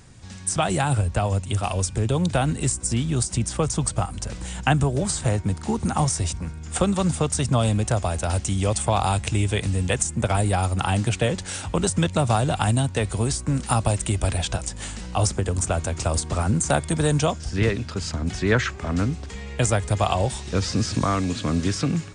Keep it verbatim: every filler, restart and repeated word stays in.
Zwei Jahre dauert ihre Ausbildung, dann ist sie Justizvollzugsbeamte. Ein Berufsfeld mit guten Aussichten. fünfundvierzig neue Mitarbeiter hat die J V A Kleve in den letzten drei Jahren eingestellt und ist mittlerweile einer der größten Arbeitgeber der Stadt. Ausbildungsleiter Klaus Brandt sagt über den Job: Sehr interessant, sehr spannend. Er sagt aber auch: Erstens mal muss man wissen,